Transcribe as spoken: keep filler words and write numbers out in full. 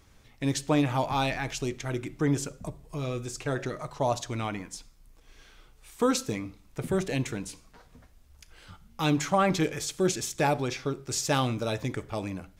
and explain how I actually try to get, bring this, up, uh, this character across to an audience. First thing, the first entrance, I'm trying to first establish her, the sound that I think of Paulina.